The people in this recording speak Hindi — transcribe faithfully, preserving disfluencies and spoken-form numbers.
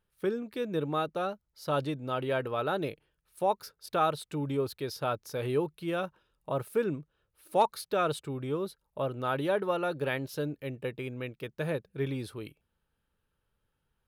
फ़िल्म के निर्माता साजिद नाडियाडवाला ने फ़ॉक्स स्टार स्टूडियोज़ के साथ सहयोग किया और फ़िल्म फ़ॉक्स स्टार स्टूडियोज़ और नाडियाडवाला ग्रैंडसन एंटरटेनमेंट के तहत रिलीज़ हुई।